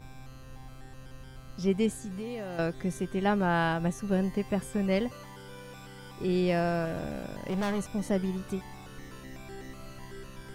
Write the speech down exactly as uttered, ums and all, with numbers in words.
J'ai décidé euh, que c'était là ma, ma souveraineté personnelle et, euh, et ma responsabilité.